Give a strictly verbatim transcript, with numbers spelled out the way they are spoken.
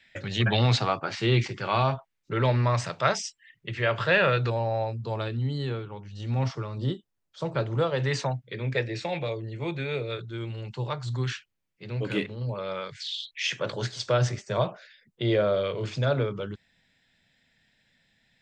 Je me dis, bon, ça va passer, et cetera. Le lendemain, ça passe. Et puis après, euh, dans, dans la nuit, euh, genre du dimanche au lundi, je sens que la douleur, elle descend. Et donc, elle descend bah, au niveau de, euh, de mon thorax gauche. Et donc, euh, Ok. bon, euh, je sais pas trop ce qui se passe, et cetera. Et euh, au final, euh, bah, le